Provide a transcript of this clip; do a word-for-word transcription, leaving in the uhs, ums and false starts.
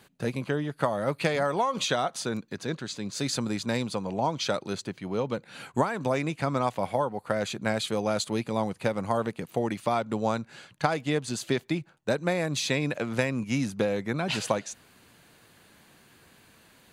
taking care of your car. Okay, our long shots, and it's interesting to see some of these names on the long shot list, if you will, but Ryan Blaney coming off a horrible crash at Nashville last week, along with Kevin Harvick at forty-five to one. Ty Gibbs is fifty. That man, Shane Van Gisbergen, and I just like